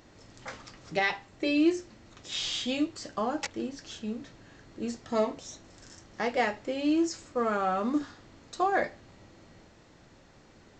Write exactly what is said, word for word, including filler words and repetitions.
Got these cute, aren't these cute? These pumps. I got these from Torrid.